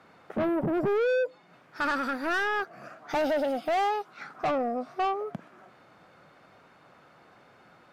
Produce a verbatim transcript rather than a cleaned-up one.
Hoo hoo hoo, ha ha ha, hey hey hey, ho ho.